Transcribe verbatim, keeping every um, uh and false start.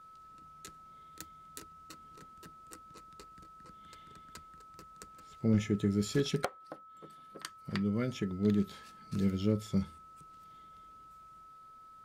С помощью этих засечек одуванчик будет держаться